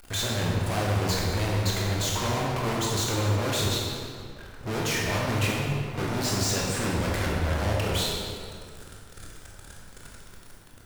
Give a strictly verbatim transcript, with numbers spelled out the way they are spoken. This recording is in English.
Ascending, five of his companions commenced crawling towards the stone horses, which, on reaching, were easily set free by cutting their halters.